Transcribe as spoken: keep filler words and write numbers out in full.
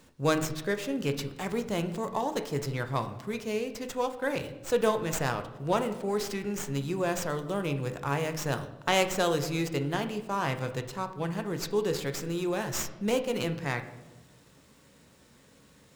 One subscription gets you everything for all the kids in your home, pre-K to twelfth grade. So don't miss out. One in four students in the U S are learning with I X L. I X L is used in ninety-five of the top one hundred school districts in the U S. Make an impact.